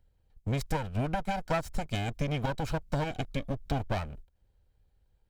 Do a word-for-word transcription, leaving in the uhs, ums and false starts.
Mister রুডকের কাছ থেকে তিনি গত সপ্তাহে একটি উত্তর পান।